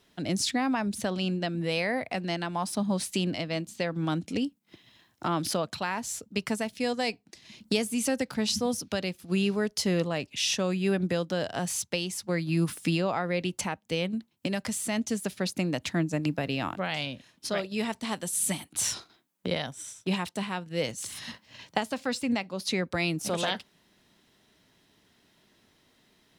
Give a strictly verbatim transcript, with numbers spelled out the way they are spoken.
on Instagram. I'm selling them there. And then I'm also hosting events there monthly. Um, so a class, because I feel like, yes, these are the crystals, but if we were to like show you and build a, a space where you feel already tapped in, you know, because scent is the first thing that turns anybody on. Right. So right. you have to have the scent. Yes. You have to have this. That's the first thing that goes to your brain. So exactly. like,